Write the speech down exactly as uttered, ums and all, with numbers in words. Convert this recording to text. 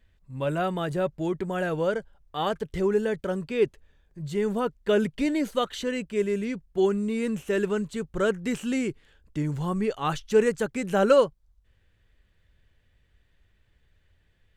मला माझ्या पोटमाळ्यावर आत ठेवलेल्या ट्रंकेत जेव्हा कल्कीनी स्वाक्षरी केलेली पोन्नियिन सेल्वनची प्रत दिसली तेव्हा मी आश्चर्यचकित झालो!